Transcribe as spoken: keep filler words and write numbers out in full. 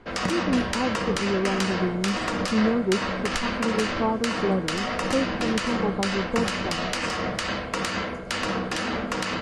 Even actively around the rooms, he noticed the pocket of his father's letters placed on the table by her bedside.